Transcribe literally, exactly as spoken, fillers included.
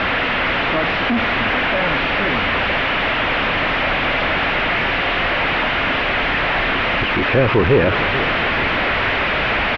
Just be careful here.